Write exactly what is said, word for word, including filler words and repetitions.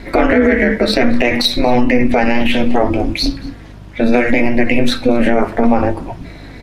contributed to Semtech's mounting financial problems, resulting in the team's closure after Monaco.